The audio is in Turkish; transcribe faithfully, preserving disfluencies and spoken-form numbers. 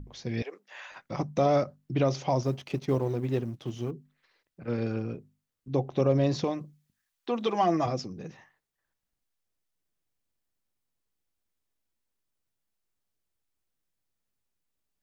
Çok severim. Hatta biraz fazla tüketiyor olabilirim tuzu. Ee, Doktoram en son durdurman lazım dedi.